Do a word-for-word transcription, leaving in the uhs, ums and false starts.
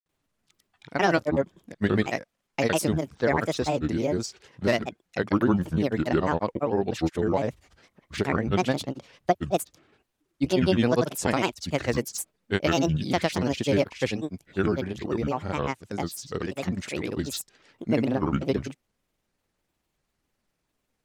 I don't know. If I mean, I, I assume that there are just ideas that I agree with me about horrible social life, which I already mentioned, but it's, you can't even look at science because it's, and, and you touched on the Judeo-Christian heritage that we all have as a country, at least, maybe not a